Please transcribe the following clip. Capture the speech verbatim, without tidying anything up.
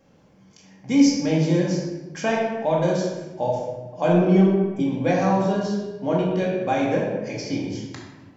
These measures track orders of aluminium in warehouses monitored by the exchange.